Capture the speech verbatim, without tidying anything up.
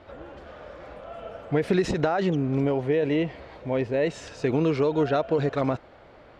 Uma infelicidade, no meu ver ali, Moisés, segundo jogo já por reclamar